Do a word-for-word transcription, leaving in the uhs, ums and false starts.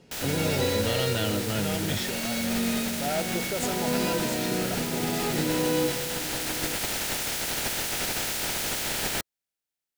دارم در نظر میشه. بعد گفت اصلا مهم نیست چی دارم.